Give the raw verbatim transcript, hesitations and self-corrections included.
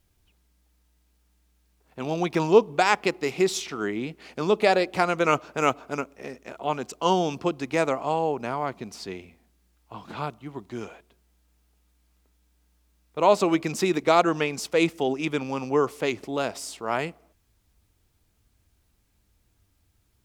And when we can look back at the history and look at it kind of in a, in a, in a, on its own, put together, oh, now I can see, oh, God, you were good. But also we can see that God remains faithful even when we're faithless, right?